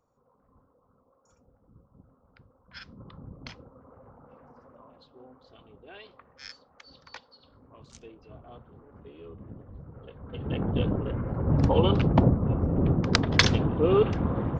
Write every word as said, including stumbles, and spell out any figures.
Nice warm sunny day. Our speeds are out in the field. Let the nectar, let the pollen, get food.